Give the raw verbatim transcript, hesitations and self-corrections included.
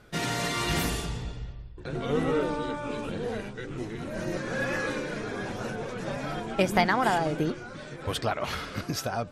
¿Está enamorada de ti? Pues claro, está